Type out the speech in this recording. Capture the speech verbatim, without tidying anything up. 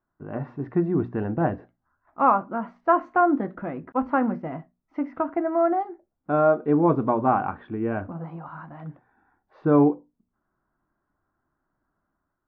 Less? It's because you were still in bed. Oh, that's, that's standard, Craig. What time was it? Six o'clock in the morning? Uh, it was about that, actually, yeah. Well, there you are, then. So...